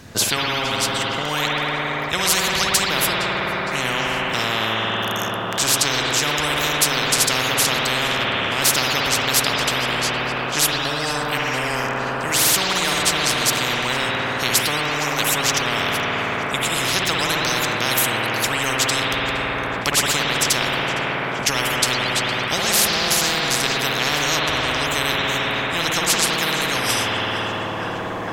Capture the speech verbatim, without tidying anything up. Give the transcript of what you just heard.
was filmed at such a point. It was a complete team effort, you know, um, just to jump right into to stock up, stock down. My stock up is missed opportunities. Just more and more. There were so many opportunities in this game where he was throwing one on that first drive. You, you hit the running back in the backfield three yards deep, but you can't make the tackle. The drive continues. All these small things that, that add up when you look at it, and you know, the coaches look at it and they go, oh,